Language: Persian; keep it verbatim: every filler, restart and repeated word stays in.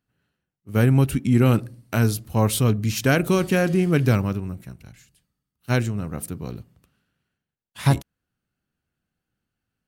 ولی ما تو ایران از پارسال بیشتر کار کردیم ولی درآمدمون هم کمتر شد، خرجمون هم رفته بالا. حت...